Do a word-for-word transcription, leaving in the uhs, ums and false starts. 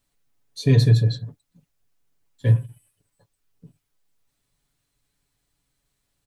Sì, sì, sì, sì. Sì.